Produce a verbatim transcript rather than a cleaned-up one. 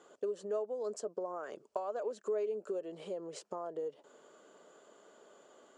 It was noble and sublime. All that was great and good in him responded.